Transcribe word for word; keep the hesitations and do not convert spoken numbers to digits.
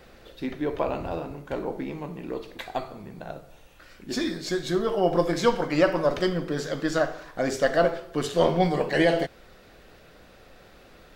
sirvió para nada, nunca lo vimos, ni lo tocamos, ni nada. Sí, sirvió como protección, porque ya cuando Artemio empieza, empieza a destacar, pues todo el mundo lo quería tener.